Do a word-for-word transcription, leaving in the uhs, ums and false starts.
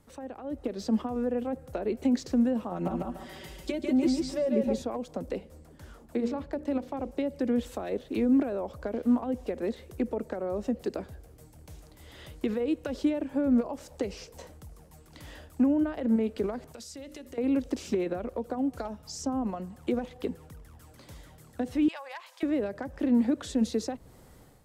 Þær aðgerðir sem hafa verið ræddar í tengslum við hana geti nýst vel í þessu ástandi. Og ég hlakka til að fara betur við þær í umræðu okkar um aðgerðir í borgarráði á fimmtudag. Ég veit að hér höfum við oft deilt. Núna er mikilvægt að setja deilur til hliðar og ganga saman í verkin. Með því á ég ekki við að gagnrýnin hugsun sé sett